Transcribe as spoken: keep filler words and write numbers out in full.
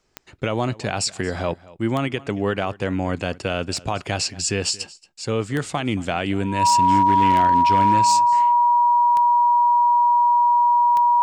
But I wanted to ask for your help. We want to get the word out there more that uh, this podcast exists. So if you're finding value in this and you really are enjoying this,